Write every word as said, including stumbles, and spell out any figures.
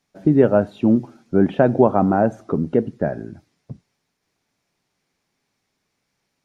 La fédération veut Chaguaramas comme capitale.